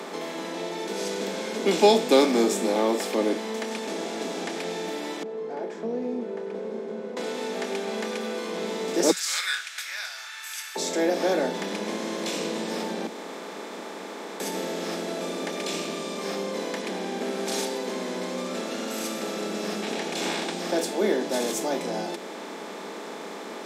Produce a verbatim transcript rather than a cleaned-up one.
We've both done this now, it's funny. Actually... This That's is better. Yeah. Straight up better. That's weird that it's like that.